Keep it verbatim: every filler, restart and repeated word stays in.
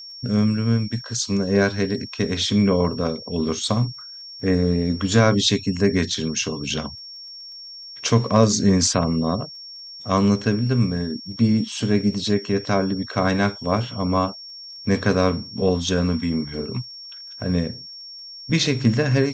Ömrümün bir kısmını eğer hele ki eşimle orada olursam eee, güzel bir şekilde geçirmiş olacağım. Çok az insanla anlatabildim mi? Bir süre gidecek yeterli bir kaynak var ama ne kadar olacağını bilmiyorum. Hani bir şekilde her